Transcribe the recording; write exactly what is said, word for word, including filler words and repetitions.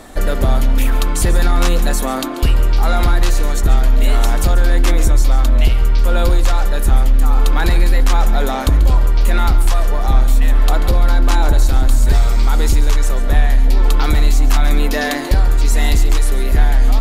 At the bar, sipping on me, that's why. All of my dish, you won't stop. Yeah, I told her to give me some slop. Pull up, we drop the top. My niggas, they pop a lot. Cannot fuck with us. All through and I buy all the shots. Yeah, my bitch, she looking so bad. I'm in it, she calling me dad. She saying she miss what we had.